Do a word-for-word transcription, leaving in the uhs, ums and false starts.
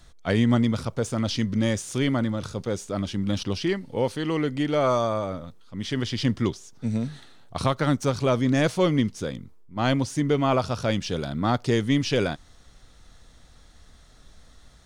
האם אני מחפש אנשים בני עשרים, אני מחפש אנשים בני שלושים, או אפילו לגיל ה-חמישים ו-שישים פלוס. Mm-hmm. אחר כך אני צריך להבין איפה הם נמצאים, מה הם עושים במהלך החיים שלהם, מה הכאבים שלהם.